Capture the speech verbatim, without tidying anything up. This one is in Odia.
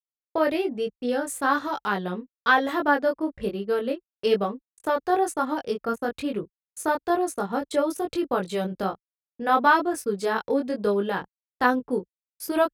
ପରେ ଦ୍ୱିତୀୟ ଶାହ ଆଲମ ଆହ୍ଲାବାଦକୁ ଫେରିଗଲେ ଏବଂ ସତରଶହ ଏକଷଠି ରୁ ସତରଶହ ଚଉଷଠି ପର୍ଯ୍ୟନ୍ତ ନବାବ ସୁଜା ଉଦ୍ ଦୌଲା ତାଙ୍କୁ ସୁରକ୍ଷା